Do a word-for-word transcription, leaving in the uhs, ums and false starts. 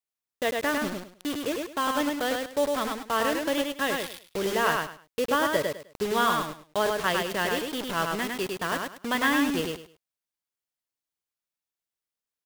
करता हूँ कि इस पावन पर्व को हम पारंपरिक हर्ष, उल्लास, इबादत, दुआओं और भाईचारे की भावना के साथ मनाएंगे।